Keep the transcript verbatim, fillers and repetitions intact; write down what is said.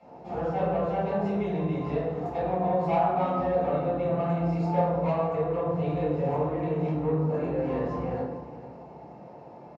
Flexibility છે એ પણ બહુ સારું કામ છે. ઘણી બધી અમારી સિસ્ટમ પણ ડેવલપ થઈ ગઈ છે, ઓલરેડી એની ગ્રોથ કરી રહ્યા છીએ.